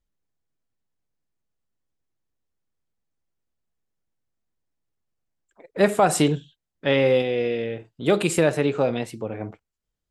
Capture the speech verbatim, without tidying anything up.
Es fácil. Eh, yo quisiera ser hijo de Messi, por ejemplo.